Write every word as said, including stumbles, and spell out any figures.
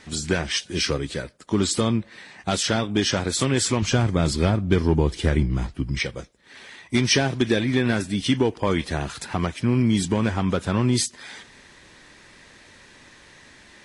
دشت اشاره کرد. گلستان از شرق به شهرستان اسلام شهر و از غرب به رباط کریم محدود می شود. این شهر به دلیل نزدیکی با پایتخت همکنون میزبان هموطنانی است